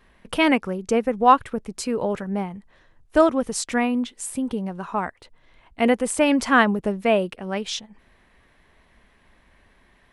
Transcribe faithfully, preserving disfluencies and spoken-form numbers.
Mechanically, David walked with the two older men, filled with a strange sinking of the heart, and at the same time with a vague elation.